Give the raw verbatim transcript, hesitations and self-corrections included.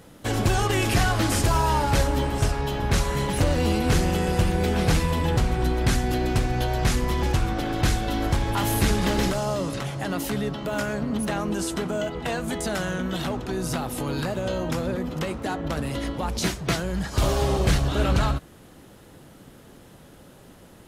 Feel it burn down this river every turn. Hope is our four-letter word. Make that money, watch it burn. Oh, but I'm not